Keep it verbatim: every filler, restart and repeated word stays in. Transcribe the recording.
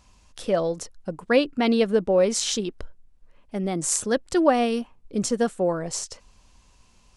killed a great many of the boy's sheep, and then slipped away into the forest.